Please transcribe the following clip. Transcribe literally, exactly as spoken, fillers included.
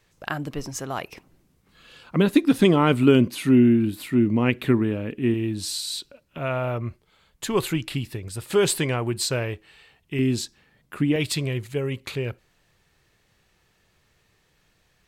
and the business alike? I mean, I think the thing I've learned through through my career is um, two or three key things. The first thing I would say is creating a very clear